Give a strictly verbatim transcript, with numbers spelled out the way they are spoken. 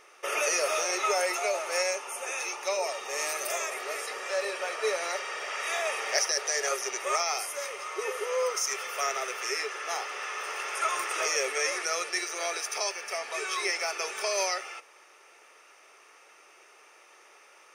Yeah, man, you already know, man. G-Guard, man. Let's see what that is right there, huh? That's that thing that was in the garage. See if you find out if it is or not. Yeah, man, you know, niggas with all this talking, talking about she ain't got no car.